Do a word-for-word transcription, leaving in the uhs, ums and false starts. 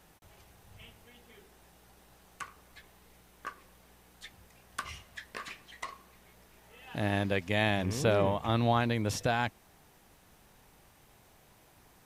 And again, mm. so unwinding the stack.